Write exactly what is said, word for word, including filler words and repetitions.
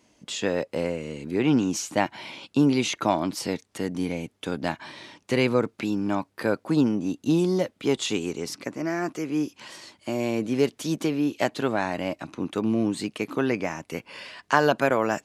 eh, violinista, English Concert diretto da Trevor Pinnock. Quindi il piacere, scatenatevi, eh, divertitevi a trovare appunto musiche collegate alla parola